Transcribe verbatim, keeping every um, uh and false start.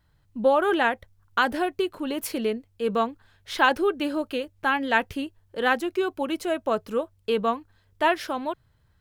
বড়লাট আধারটি খুলেছিলেন এবং সাধুর দেহকে তাঁর লাঠি, রাজকীয় পরিচয়পত্র এবং তাঁর সমস্ত